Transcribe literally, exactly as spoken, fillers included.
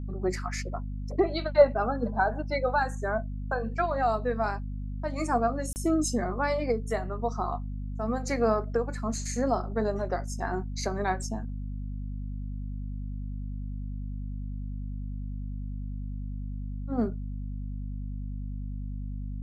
都会尝试的，因为咱们女孩子这个外形很重要，对吧？它影响咱们的心情，万一给剪得不好，咱们这个得不偿失了。为了那点钱，省那点钱。嗯。